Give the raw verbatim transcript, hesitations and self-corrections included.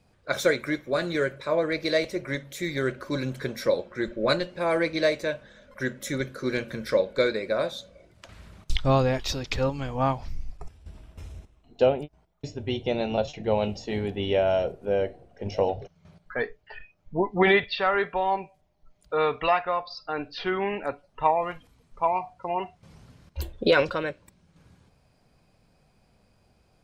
Uh, sorry, group one, you're at power regulator. Group two, you're at coolant control. Group one at power regulator. Group two at coolant control. Go there, guys. Oh, they actually killed me. Wow. Don't use the beacon unless you're going to the uh, the control. Okay. We need Cherry Bomb, uh, Black Ops, and Toon at power. Power. Come on. Yeah, I'm coming.